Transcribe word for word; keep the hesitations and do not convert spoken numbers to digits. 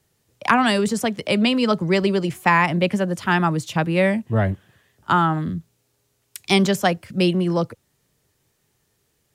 I don't know. It was just like, it made me look really, really fat. And because at the time I was chubbier. Right. Um, and just like made me look